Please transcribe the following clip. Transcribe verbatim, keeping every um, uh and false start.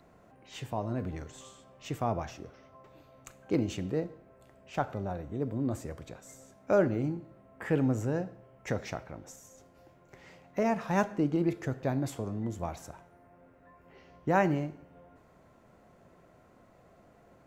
şifalanabiliyoruz. Şifa başlıyor. Gelin şimdi şakralarla ilgili bunu nasıl yapacağız? Örneğin kırmızı kök şakramız. Eğer hayatla ilgili bir köklenme sorunumuz varsa, yani